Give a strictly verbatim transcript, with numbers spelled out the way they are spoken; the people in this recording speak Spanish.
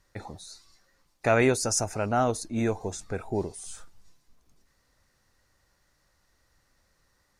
cabellos azafranados y ojos perjuros.